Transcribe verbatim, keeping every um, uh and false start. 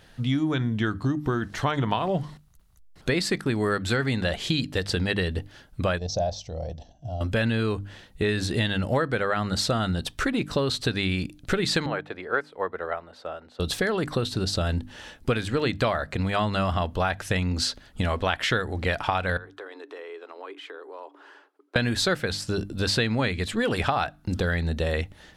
You and your group were trying to model? Basically, we're observing the heat that's emitted by this asteroid. Uh, Bennu is in an orbit around the sun that's pretty close to the, pretty similar to the Earth's orbit around the sun. So it's fairly close to the sun, but it's really dark. And we all know how black things, you know, a black shirt will get hotter during the day than a white shirt. Well, Bennu's surface, the, the same way, it gets really hot during the day.